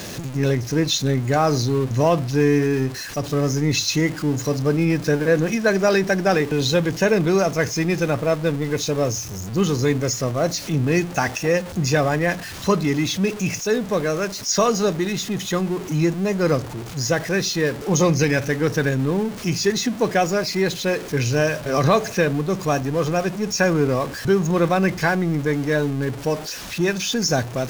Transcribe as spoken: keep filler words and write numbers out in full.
energii elektrycznej, gazu, wody, odprowadzenie ścieków, odzwonienie terenu i tak dalej, i tak dalej. Żeby teren był atrakcyjny, to naprawdę w niego trzeba dużo zainwestować i my takie działania podjęliśmy i chcemy pokazać, co zrobiliśmy w ciągu jednego roku w zakresie urządzenia tego terenu i chcieliśmy pokazać jeszcze, że rok temu dokładnie, może nawet nie cały rok, był wmurowany kamień węgielny pod pierwszy zakład,